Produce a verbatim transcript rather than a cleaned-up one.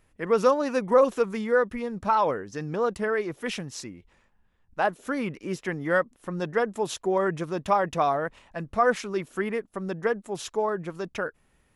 It was only the growth of the European powers in military efficiency that freed Eastern Europe from the dreadful scourge of the Tartar and partially freed it from the dreadful scourge of the Turk.